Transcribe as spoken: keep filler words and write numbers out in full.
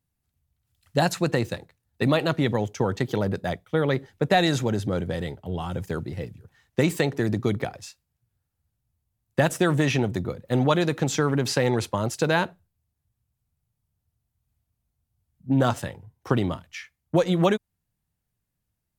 That's what they think. They might not be able to articulate it that clearly, but that is what is motivating a lot of their behavior. They think they're the good guys. That's their vision of the good. And what do the conservatives say in response to that? Nothing, pretty much. What you, what do